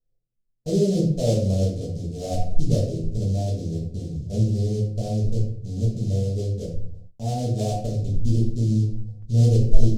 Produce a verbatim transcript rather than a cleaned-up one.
Anyone inside my business in the last two decades can imagine this being engineers, scientists, and mission managers with eyes locked on computer screens, nervous every